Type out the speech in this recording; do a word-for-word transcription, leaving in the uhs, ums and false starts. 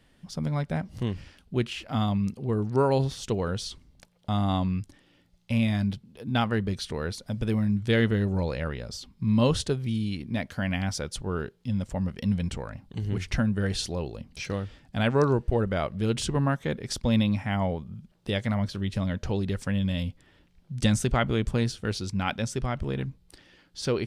something like that, hmm. which um, were rural stores um, and not very big stores, but they were in very, very rural areas. Most of the net current assets were in the form of inventory, mm-hmm. which turned very slowly. Sure. And I wrote a report about Village Supermarket explaining how the economics of retailing are totally different in a densely populated place versus not densely populated. So if